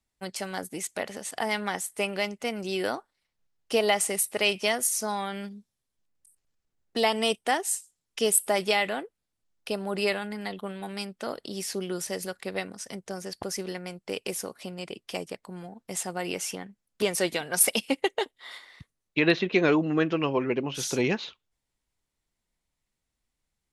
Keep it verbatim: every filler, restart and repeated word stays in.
mucho más dispersas. Además, tengo entendido que las estrellas son planetas que estallaron, que murieron en algún momento y su luz es lo que vemos. Entonces, posiblemente eso genere que haya como esa variación. Pienso yo, no sé. ¿Quiere decir que en algún momento nos volveremos estrellas?